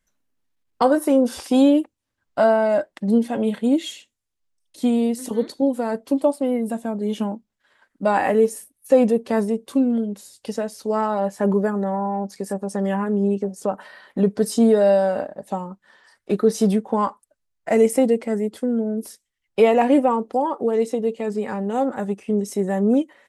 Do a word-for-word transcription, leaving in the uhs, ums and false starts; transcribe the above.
En fait, c'est une fille euh, d'une famille riche qui se Mhm. retrouve à tout le temps se mêler des affaires des gens. Bah, elle essaye de caser tout le monde, que ça soit euh, sa gouvernante, que ça soit sa meilleure amie, que ce soit le petit, euh, enfin, écossais du coin. Elle essaye de caser tout le monde. Et elle arrive à un point où elle essaye de caser un homme avec une de ses amies.